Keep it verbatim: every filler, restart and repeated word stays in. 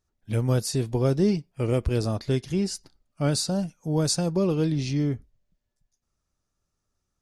Le motif brodé représente le Christ, un saint ou un symbole religieux.